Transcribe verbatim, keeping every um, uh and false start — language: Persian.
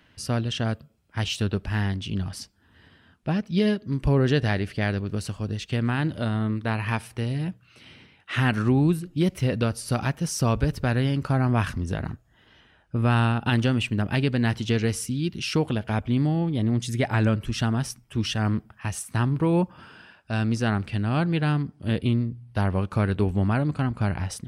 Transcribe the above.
سال شاید هشتاد و پنج ایناست. بعد یه پروژه تعریف کرده بود واسه خودش که من در هفته هر روز یه تعداد ساعت ثابت برای این کارم وقت میذارم و انجامش میدم. اگه به نتیجه رسید شغل قبلیمو، یعنی اون چیزی که الان توشم هست توشم هستم رو میذارم کنار، میرم این در واقع کار دومه رو میکنم، کار اصلی.